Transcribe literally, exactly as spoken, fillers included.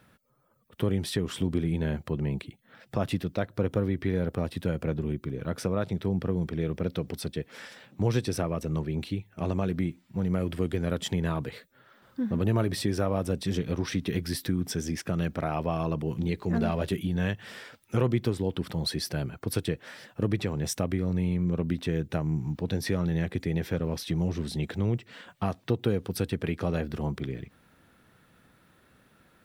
ktorým ste už slúbili iné podmienky. Platí to tak pre prvý pilier, platí to aj pre druhý pilier. Ak sa vrátim k tomu prvému pilieru, preto v podstate môžete zavádzať novinky, ale mali by, oni majú dvojgeneračný nábeh. Mhm. Lebo nemali by ste ich zavádzať, že rušíte existujúce získané práva alebo niekomu ano. Dávate iné. Robí to zlotu v tom systéme. V podstate robíte ho nestabilným, robíte tam potenciálne nejaké tie neférovosti môžu vzniknúť a toto je v podstate príklad aj v druhom pilieri.